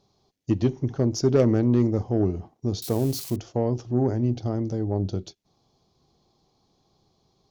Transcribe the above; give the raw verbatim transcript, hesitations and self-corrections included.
He didn't consider mending the hole. The stones could fall through any time they wanted.